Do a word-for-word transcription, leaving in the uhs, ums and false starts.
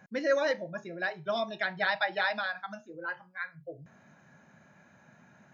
ไม่ใช่ว่าให้ผมมาเสียเวลาอีกรอบในการย้ายไปย้ายมานะครับมันเสียเวลาทำงานของผม